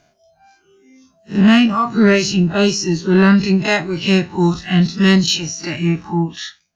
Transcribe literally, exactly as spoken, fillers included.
The main operating bases were London Gatwick Airport and Manchester Airport.